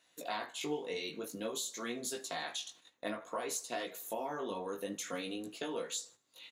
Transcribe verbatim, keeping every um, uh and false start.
actual aid with no strings attached and a price tag far lower than training killers.